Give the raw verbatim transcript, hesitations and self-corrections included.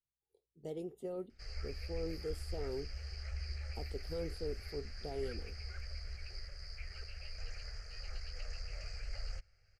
Bedingfield performed this song at the concert for Diana.